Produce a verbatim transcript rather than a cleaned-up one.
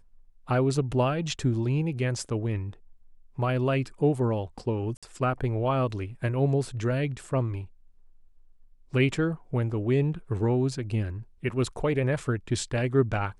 I was obliged to lean against the wind, my light overall clothes flapping wildly and almost dragged from me. Later, when the wind rose again, it was quite an effort to stagger back